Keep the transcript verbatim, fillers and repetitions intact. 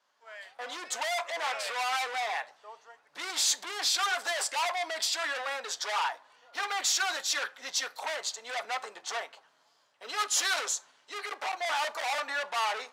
and you dwell in a dry land. Be, be assured of this. God will make sure your land is dry. He'll make sure that you're, that you're quenched and you have nothing to drink. And you choose. You can put more alcohol into your body.